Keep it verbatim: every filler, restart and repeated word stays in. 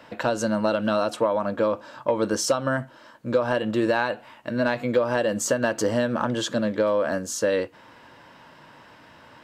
my cousin and let him know that's where I want to go over the summer. And go ahead and do that, and then I can go ahead and send that to him. I'm just going to go and say